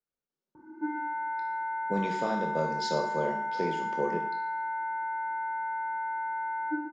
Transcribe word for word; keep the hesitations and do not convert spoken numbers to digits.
When you find a bug in software, please report it.